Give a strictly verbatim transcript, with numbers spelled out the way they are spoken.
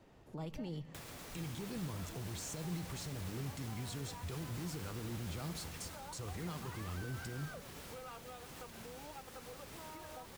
Like me. In a given month, over seventy percent of LinkedIn users don't visit other leading job sites. So if you're not looking on LinkedIn,